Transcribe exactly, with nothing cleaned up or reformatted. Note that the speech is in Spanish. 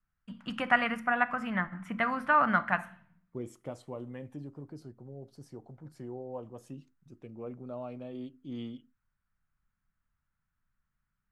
¿Y, y qué tal eres para la cocina? ¿Si te gusta o no, casi? Pues casualmente yo creo que soy como obsesivo compulsivo o algo así. Yo tengo alguna vaina ahí y